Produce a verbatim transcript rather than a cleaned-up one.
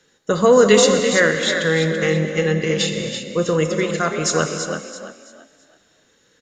The whole edition perished during an inundation, with only three copies left.